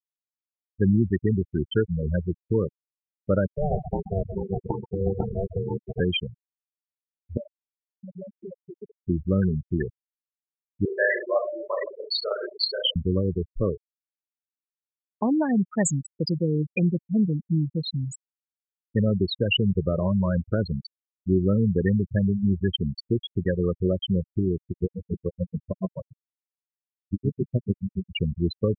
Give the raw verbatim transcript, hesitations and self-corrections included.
The music industry certainly has its quirks, but I found participation. He's learning here. You may love you might start a discussion below this post. Online presence for today's independent musicians. In our discussions about online presence, we learned that independent musicians stitch together a collection of tools to different problems. The independent musicians we spoke